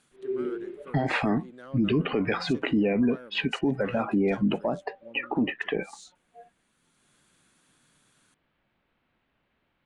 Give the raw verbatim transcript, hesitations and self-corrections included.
Enfin, d'autres berceaux pliables se trouvent à l'arrière droite du conducteur.